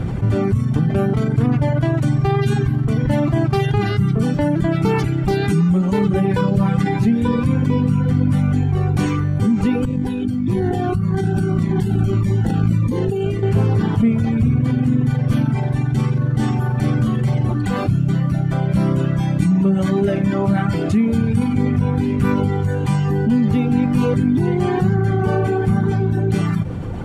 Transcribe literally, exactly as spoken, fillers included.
melewati dinginnya mimpi. Melewati dinginnya